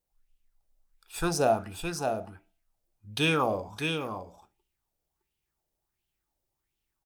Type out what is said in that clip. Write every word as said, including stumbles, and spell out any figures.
Faisable, faisable. Dehors, dehors.